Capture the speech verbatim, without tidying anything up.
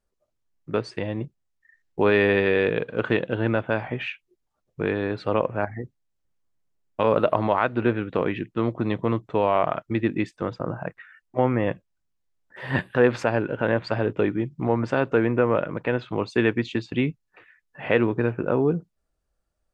بس يعني، وغنى فاحش، وثراء فاحش. اه لا، هم عدوا الليفل بتوع ايجيبت، ممكن يكونوا بتوع ميدل ايست مثلا ولا حاجه. المهم يعني، خلينا في ساحل خلينا في ساحل الطيبين. المهم ساحل الطيبين ده م- مكان اسمه مارسيليا بيتش ثري. حلو كده في الاول.